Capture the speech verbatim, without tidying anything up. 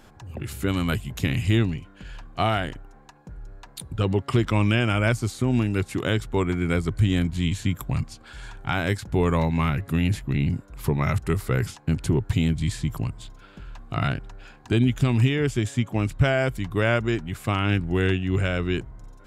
You're feeling like you can't hear me. All right. Double click on that. Now that's assuming that you exported it as a P N G sequence. I export all my green screen from After Effects into a P N G sequence. All right. Then you come here, say sequence path, you grab it, you find where you have it